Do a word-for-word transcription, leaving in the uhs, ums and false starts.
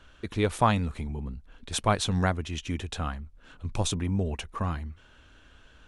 A fine-looking woman, despite some ravages due to time, and possibly more to crime.